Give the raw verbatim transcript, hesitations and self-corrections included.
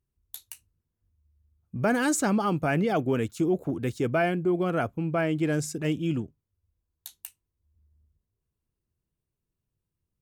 Bana an samu amfani a gonaki uku da ke bayan dogon rafin bayan gidan su Ɗan'ilu.